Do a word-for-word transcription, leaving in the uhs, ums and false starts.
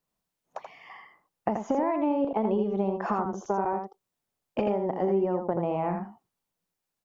A serenade and evening concert in the open air.